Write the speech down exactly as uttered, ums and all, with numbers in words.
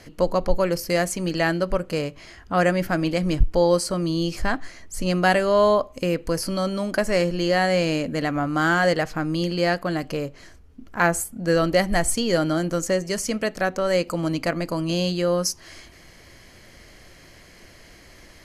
Poco a poco lo estoy asimilando porque ahora mi familia es mi esposo, mi hija. Sin embargo, eh, pues uno nunca se desliga de, de la mamá, de la familia con la que has, de donde has nacido, ¿no? Entonces yo siempre trato de comunicarme con ellos.